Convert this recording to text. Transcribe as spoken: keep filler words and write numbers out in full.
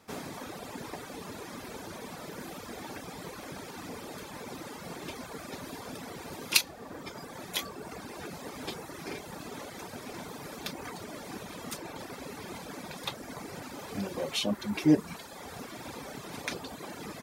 Something kidding.